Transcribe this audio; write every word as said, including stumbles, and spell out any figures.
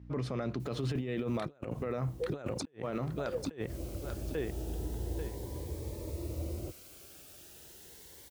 persona, en tu caso sería Elon Musk, claro, ¿verdad? Claro, sí, bueno, claro, sí, claro, sí.